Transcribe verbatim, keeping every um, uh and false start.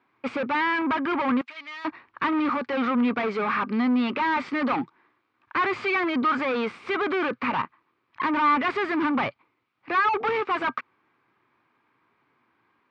एसेबांबा गोबावनिफ्रायनो आंनि हटेल रुमनि बायजोआव हाबनो नेगासिनो दं आरो सिगांनि दरजाया एसेबो दोरोदथारा। आं रागासो जोंहांबाय। रावबो हेफाजाब